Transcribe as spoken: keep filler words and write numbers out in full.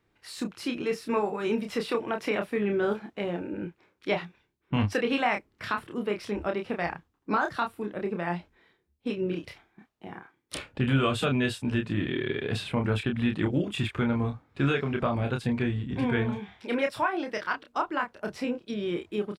subtile små invitationer til at følge med. Øhm, ja, mm. Så det hele er kraftudveksling, og det kan være meget kraftfuldt, og det kan være helt mildt. Ja. Det lyder også sådan næsten lidt, øh, altså som om det også skal blive lidt erotisk på en eller anden måde. Det ved jeg ikke, om det er bare mig, der tænker i, i de mm. baner. Jamen, jeg tror egentlig, det er ret oplagt at tænke i